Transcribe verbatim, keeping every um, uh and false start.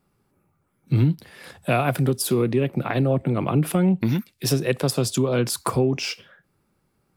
Mhm. Äh, einfach nur zur direkten Einordnung am Anfang. Mhm. Ist das etwas, was du als Coach